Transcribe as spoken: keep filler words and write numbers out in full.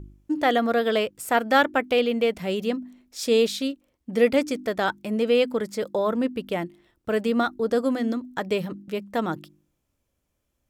വരുംതലമുറകളെ സർദാർ പട്ടേലിന്റെ ധൈര്യം, ശേഷി, ദൃഢചിത്തത എന്നിവയെക്കുറിച്ച് ഓർമ്മിപ്പിക്കാൻ പ്രതിമ ഉതകുമെന്നും അദ്ദേഹം വ്യക്തമാക്കി.